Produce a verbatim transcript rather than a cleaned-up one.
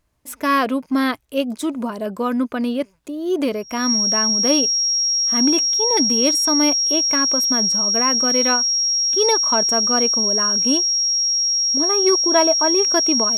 का रूपमा एकजुट भएर गर्नुपर्ने यति धेरै काम हुँदाहुँदै हामीले किन धेर समय एकआपसमा झगडा गरेर किन खर्च गरेको होला हगि? मलाई यो कुराले अलिकति भय